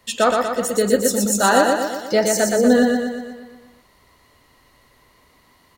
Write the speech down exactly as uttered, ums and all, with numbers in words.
Stock ist der Sitzungssaal der Salone